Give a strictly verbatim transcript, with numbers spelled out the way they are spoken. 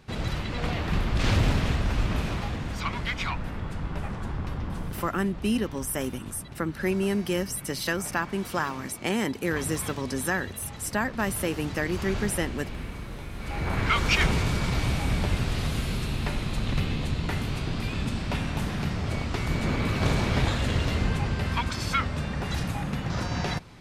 For unbeatable savings, from premium gifts to show-stopping flowers and irresistible desserts, start by saving thirty-three percent with okay.